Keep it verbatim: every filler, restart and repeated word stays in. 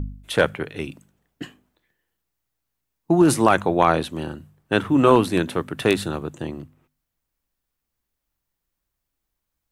Chapter eight. Who is like a wise man, and who knows the interpretation of a thing?